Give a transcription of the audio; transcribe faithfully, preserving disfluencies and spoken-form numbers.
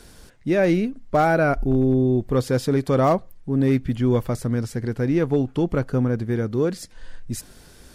E aí, para o processo eleitoral, o Ney pediu o afastamento da secretaria, voltou para a Câmara de Vereadores.